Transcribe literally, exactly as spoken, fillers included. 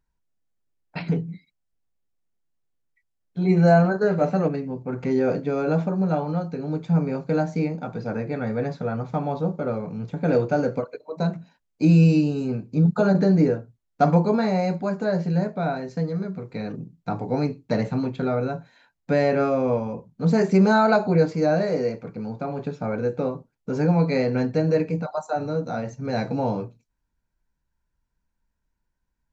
Literalmente me pasa lo mismo, porque yo, yo en la Fórmula uno tengo muchos amigos que la siguen, a pesar de que no hay venezolanos famosos, pero muchos que les gusta el deporte como tal, y, y nunca lo he entendido. Tampoco me he puesto a decirles, para enséñenme, porque tampoco me interesa mucho, la verdad, pero no sé, sí me ha dado la curiosidad de, de- porque me gusta mucho saber de todo. Entonces, como que no entender qué está pasando, a veces me da como,